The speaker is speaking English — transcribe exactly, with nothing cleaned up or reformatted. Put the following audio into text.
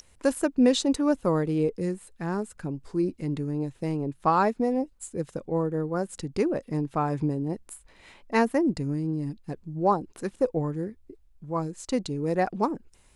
The submission to authority is as complete in doing a thing in five minutes, if the order was to do it in five minutes, as in doing it at once, if the order was to do it at once.